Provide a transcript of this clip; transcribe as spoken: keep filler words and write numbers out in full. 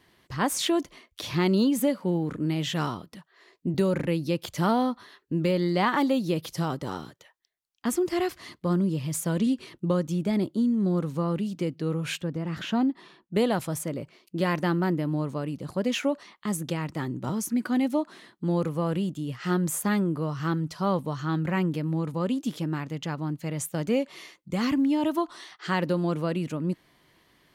پس شد کنیز هور نژاد، در یکتا به لعل یکتا داد. از اون طرف بانوی حصاری با دیدن این مروارید درشت و درخشان بلافاصله گردنبند مروارید خودش رو از گردن باز میکنه و مرواریدی همسنگ و همتا و همرنگ مرواریدی که مرد جوان فرستاده در میاره و هر دو مروارید رو می...